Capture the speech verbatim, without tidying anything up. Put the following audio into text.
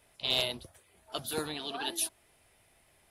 and observing a little bit of